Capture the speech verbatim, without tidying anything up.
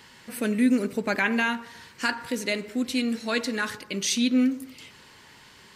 von Lügen und Propaganda hat Präsident Putin heute Nacht entschieden,